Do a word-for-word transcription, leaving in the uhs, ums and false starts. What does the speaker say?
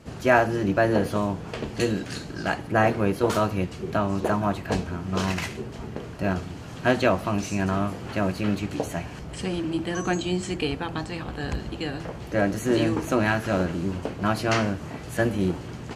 假日礼拜日的时候，就是来来回坐高铁到彰化去看他，然后，对啊，他就叫我放心啊，然后叫我进入去比赛。所以你得的冠军是给爸爸最好的一个，对啊，就是送给他最好的礼物，然后希望他的身体